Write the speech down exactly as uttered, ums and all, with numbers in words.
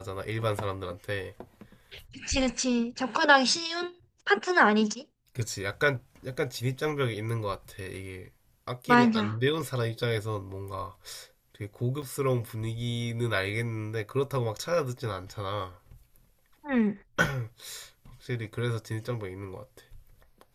하잖아 일반 사람들한테. 그치, 그치. 접근하기 쉬운 파트는 아니지. 그치, 약간 약간 진입장벽이 있는 것 같아. 이게 악기를 안 맞아. 배운 사람 입장에선 뭔가 되게 고급스러운 분위기는 알겠는데 그렇다고 막 찾아 듣진 않잖아. 응. 확실히 그래서 진입장벽이 있는 것 같아.